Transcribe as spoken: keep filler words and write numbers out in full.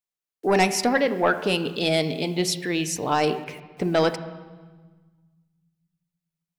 When I started working in industries like the military,